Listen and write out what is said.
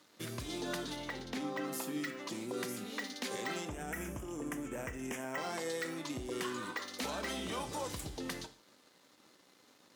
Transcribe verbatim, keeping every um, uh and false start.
You go sweet thing. Anytime you go, daddy, how I every day. Money you go to.